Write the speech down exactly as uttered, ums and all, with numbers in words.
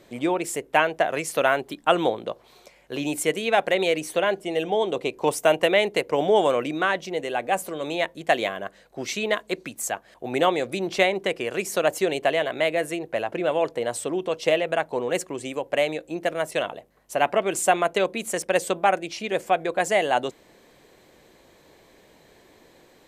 migliori settanta ristoranti al mondo. L'iniziativa premia i ristoranti nel mondo che costantemente promuovono l'immagine della gastronomia italiana, cucina e pizza, un binomio vincente che Ristorazione Italiana Magazine per la prima volta in assoluto celebra con un esclusivo premio internazionale. Sarà proprio il San Matteo Pizza Espresso Bar di Ciro e Fabio Casella ad